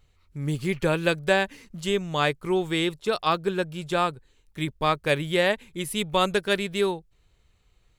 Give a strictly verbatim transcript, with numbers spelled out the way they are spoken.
मिगी डर लगदा ऐ जे माइक्रोवेव च अग्ग लग्गी जाह्‌ग। कृपा करियै इस्सी बंद करी देओ।